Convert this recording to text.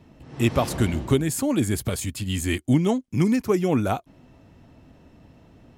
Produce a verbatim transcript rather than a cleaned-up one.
Et parce que nous connaissons les espaces utilisés ou non, nous nettoyons là